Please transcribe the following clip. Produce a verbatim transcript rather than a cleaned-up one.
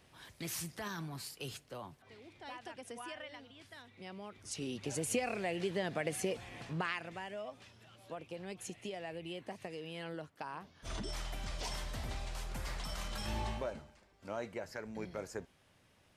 Necesitábamos esto. ¿Te gusta Cada esto, que se cierre la grieta? Mi amor, sí, que se cierre la grieta me parece bárbaro, porque no existía la grieta hasta que vinieron los K. Bueno, no hay que hacer muy perceptivo.